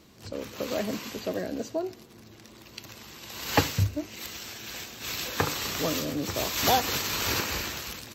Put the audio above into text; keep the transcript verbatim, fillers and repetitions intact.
So we'll go ahead and put this over here on this one. One of them is off back.